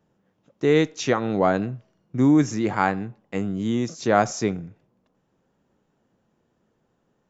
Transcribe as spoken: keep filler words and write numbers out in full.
Teh Cheang Wan Loo Zihan and Yee Chia Hsing